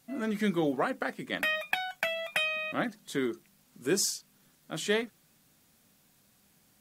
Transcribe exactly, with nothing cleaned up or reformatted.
And then you can go right back again, right, to this shape.